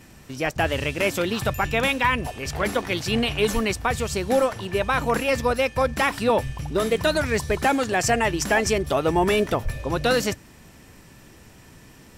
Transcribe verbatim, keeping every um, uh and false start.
Ya está de regreso y listo para que vengan. Les cuento que el cine es un espacio seguro y de bajo riesgo de contagio, donde todos respetamos la sana distancia en todo momento. Como todos